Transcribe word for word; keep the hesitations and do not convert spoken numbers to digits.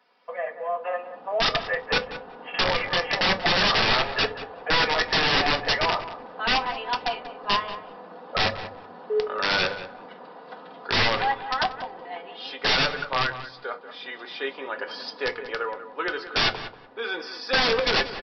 Okay, well then, for one, they just show you that you want to know, and I'm just doing my thing and I'll take off. Alright, honey, okay, bye. Bye. Alright. Good morning. What happened, Eddie? She got out of the car and stuff. She was shaking like a stick, and the other one, look at this crap. This is insane, look at this.